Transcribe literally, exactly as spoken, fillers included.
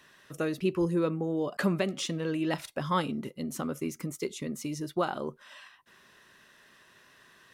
of those people who are more conventionally left behind in some of these constituencies as well.